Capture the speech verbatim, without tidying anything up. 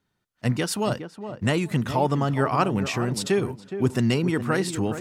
And guess what? And guess what? Now you can call them on your auto insurance too with the Name Your Price tool